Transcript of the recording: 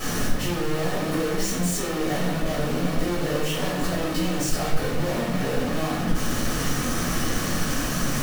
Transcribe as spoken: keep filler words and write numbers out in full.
Julia and Grace and Celia and Nellie and Village and Clementine Stockard were on.